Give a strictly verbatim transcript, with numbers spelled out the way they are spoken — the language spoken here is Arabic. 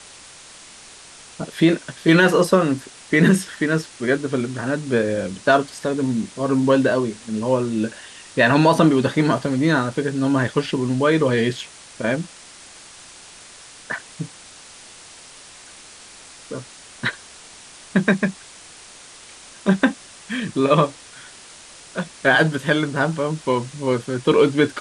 في في ناس اصلا، في ناس في ناس بجد في الامتحانات ب- بتعرف تستخدم حوار الموبايل ده قوي، اللي هو ال... يعني هم اصلا بيبقوا داخلين معتمدين على فكره ان هم هيخشوا بالموبايل وهيعيشوا، فاهم؟ لا، قاعد بتحل امتحان فاهم، في, في, في طرقة بيتكم.